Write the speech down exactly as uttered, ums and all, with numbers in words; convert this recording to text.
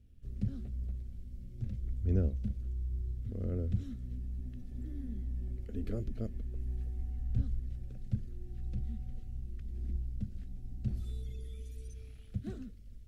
Mais non. Voilà. Allez, grimpe, grimpe.